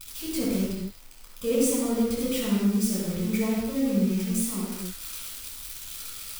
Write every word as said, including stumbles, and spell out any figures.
He took it, gave some of it to the traveling servant, and drive willingly himself.